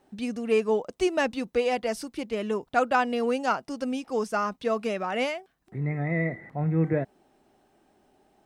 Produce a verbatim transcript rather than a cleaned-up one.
ပြည်သူတွေကိုအတိမတ်ပြုပေးအပ်တဲ့ဆုဖြစ်တယ်လို့ဒေါက်တာနေဝင်းကသူ့သမီးကိုစားပြောခဲ့ပါတယ်ဒီနိုင်ငံရဲ့ကောင်းကျိုးအတွက်